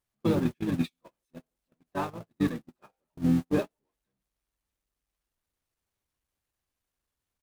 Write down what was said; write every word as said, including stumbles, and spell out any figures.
La regina di Scozia abitava ed era educata comunque a corte.